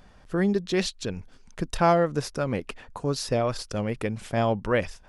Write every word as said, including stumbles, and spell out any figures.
For indigestion, catarrh of the stomach, cause sour stomach and foul breath.